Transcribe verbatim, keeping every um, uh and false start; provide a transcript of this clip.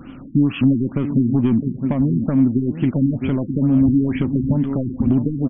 Już może też budynków. Pamiętam, gdy kilkanaście lat temu mówiło się o początkach budowy